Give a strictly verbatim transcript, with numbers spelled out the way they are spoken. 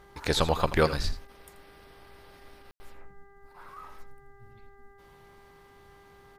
que somos campeones.